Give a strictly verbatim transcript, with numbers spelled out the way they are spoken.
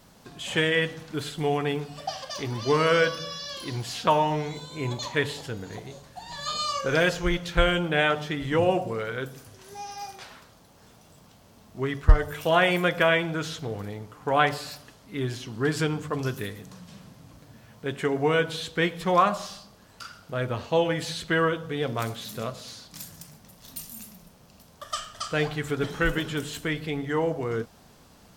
Shared this morning in word, in song, in testimony. But as we turn now to your word, we proclaim again this morning, Christ is risen from the dead. Let your word speak to us. May the Holy Spirit be amongst us. Thank you for the privilege of speaking your word.